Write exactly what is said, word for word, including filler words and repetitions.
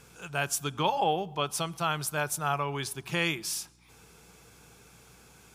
That's the goal, but sometimes that's not always the case.